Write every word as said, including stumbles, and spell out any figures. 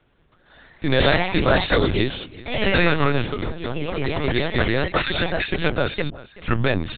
Την ελάχιστη βάση αγωγής, Τρουμπένης.